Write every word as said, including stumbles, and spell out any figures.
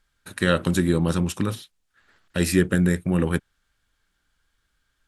que ha conseguido masa muscular. Ahí sí depende como el objetivo.